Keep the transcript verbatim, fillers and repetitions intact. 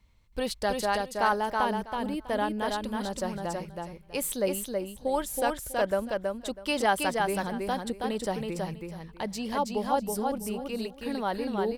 ਭ੍ਰਿਸ਼ਟਾਚਾਰ, ਕਾਲਾ ਧਨ ਪੂਰੀ ਤਰ੍ਹਾਂ ਨਸ਼ਟ ਹੋਣਾ ਚਾਹੀਦਾ ਹੈ। ਇਸ ਲਈ ਹੋਰ ਸਖ਼ਤ ਕਦਮ ਚੁੱਕੇ ਜਾ ਸਕਦੇ ਹਨ ਤਾਂ ਚੁੱਕਣੇ ਚਾਹੀਦੇ ਹਨ। ਅਜਿਹਾ ਬਹੁਤ ਜ਼ੋਰ ਦੇ ਕੇ ਲਿਖਣ ਵਾਲੇ ਲੋਕ